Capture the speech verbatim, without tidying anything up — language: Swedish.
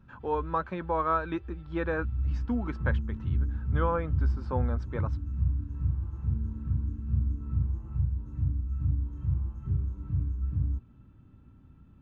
Och man kan ju bara ge det historiskt perspektiv. Nu har ju inte säsongen spelats